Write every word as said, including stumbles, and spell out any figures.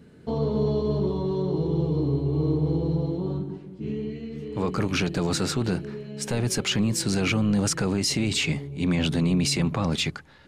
Вокруг же этого сосуда ставятся пшеницу зажженные восковые свечи, и между ними семь палочек,